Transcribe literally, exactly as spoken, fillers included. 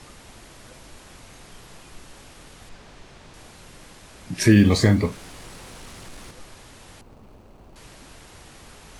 Sí, lo siento.